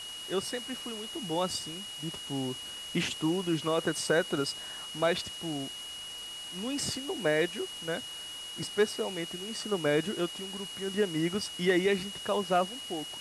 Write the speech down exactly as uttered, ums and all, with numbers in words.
eu sempre fui muito bom assim, de tipo, estudos, notas, etcétera. Mas, tipo, no ensino médio, né? Especialmente no ensino médio, eu tinha um grupinho de amigos e aí a gente causava um pouco.